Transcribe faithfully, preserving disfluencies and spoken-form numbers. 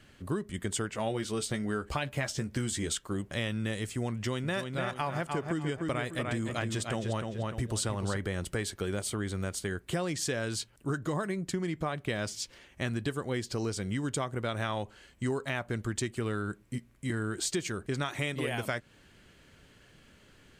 group. You can search Always Listening. We're podcast enthusiast group, and uh, if you want to join that, join that uh, I'll have to I'll approve have to you. But, I, but I do. I, I just don't I just want, don't want people selling Ray-Bans. Basically, that's the reason that's there. Kelly says, regarding too many podcasts and the different ways to listen, you were talking about how your app in particular, your Stitcher, is not handling yeah. the fact.